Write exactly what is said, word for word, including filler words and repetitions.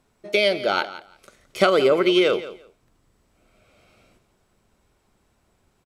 Dan got. Kelly, over to you.